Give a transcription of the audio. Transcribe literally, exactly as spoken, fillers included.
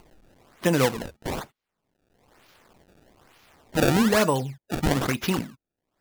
then it opened it. But a new level is one of eighteen.